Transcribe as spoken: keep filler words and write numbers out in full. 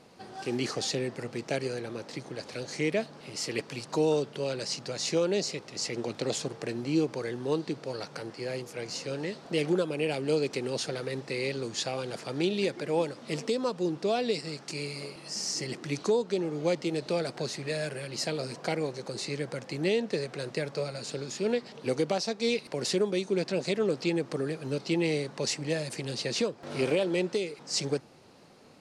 quien dijo ser el propietario de la matrícula extranjera. Eh, se le explicó todas las situaciones, este, se encontró sorprendido por el monto y por las cantidades de infracciones. De alguna manera habló de que no solamente él lo usaba en la familia, pero bueno, el tema puntual es de que se le explicó que en Uruguay tiene todas las posibilidades de realizar los descargos que considere pertinentes, de plantear todas las soluciones. Lo que pasa que por ser un vehículo extranjero no tiene, no tiene posibilidad de financiación y realmente cincuenta